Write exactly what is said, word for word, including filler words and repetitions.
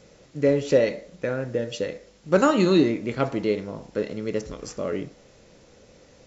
damn shag that one damn shag but now you know they they can't predict anymore but anyway that's not the story